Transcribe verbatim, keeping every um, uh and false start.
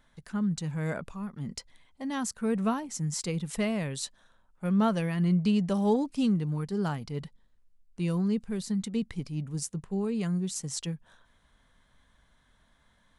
to come to her apartment and ask her advice in state affairs. Her mother, and indeed the whole kingdom, were delighted. The only person to be pitied was the poor younger sister,